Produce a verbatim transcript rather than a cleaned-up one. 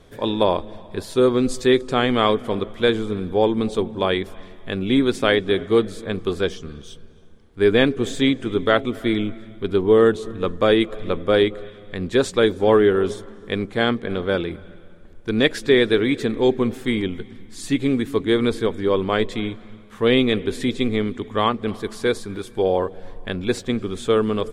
Allah, His servants take time out from the pleasures and involvements of life and leave aside their goods and possessions. They then proceed to the battlefield with the words Labbaik, Labbaik, and just like warriors, encamp in a valley. The next day they reach an open field, seeking the forgiveness of the Almighty, praying and beseeching Him to grant them success in this war, and listening to the sermon of